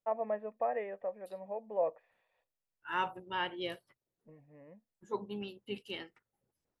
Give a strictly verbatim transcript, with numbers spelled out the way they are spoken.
Tava, mas eu parei, eu tava jogando Roblox. Ave Maria, Uhum. jogo de menino pequeno.